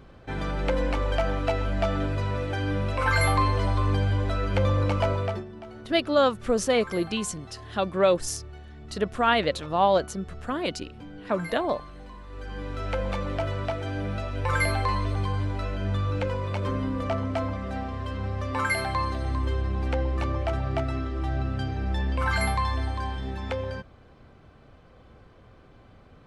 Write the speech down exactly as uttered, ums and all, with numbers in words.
To make love prosaically decent, how gross. To deprive it of all its impropriety, how dull.